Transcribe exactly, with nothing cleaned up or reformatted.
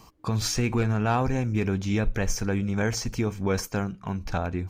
Consegue una laurea in biologia presso la University of Western Ontario.